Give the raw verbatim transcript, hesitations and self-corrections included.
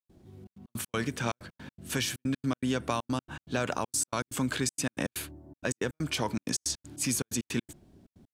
Am Folgetag verschwindet Maria Baumer laut Aussage von Christian F., als er beim Joggen ist. Sie soll sich telefonieren.